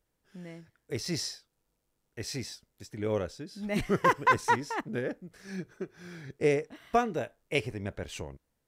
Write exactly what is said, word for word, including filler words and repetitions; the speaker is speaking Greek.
Ναι. Εσείς, εσείς της τηλεόρασης, ναι. εσείς, ναι, ε, πάντα έχετε μια περσόνα.